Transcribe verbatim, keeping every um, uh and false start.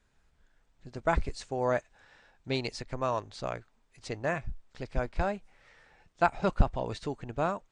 because the brackets for it mean it's a command, so it's in there. Click OK. That hookup I was talking about,